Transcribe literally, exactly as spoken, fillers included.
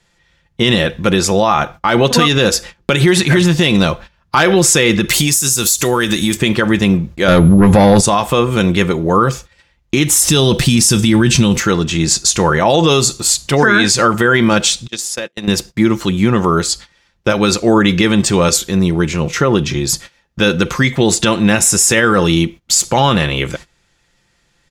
in it, but is a lot. I will tell well, you this. But here's here's the thing, though. I will say the pieces of story that you think everything uh, revolves off of and give it worth, it's still a piece of the original trilogy's story. All those stories sure. are very much just set in this beautiful universe that was already given to us in the original trilogies. The the prequels don't necessarily spawn any of that.